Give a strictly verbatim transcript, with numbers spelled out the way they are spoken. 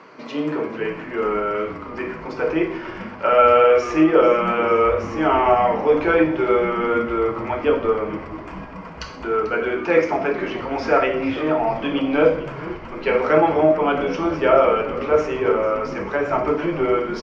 Comme vous avez pu, euh, comme vous avez pu le constater, euh, c'est euh, un recueil de, de, comment dire, de, de, bah, de textes en fait, que j'ai commencé à rédiger en deux mille neuf. Donc il y a vraiment, vraiment pas mal de choses. Il y a, euh, donc là, c'est euh, presque un peu plus de, de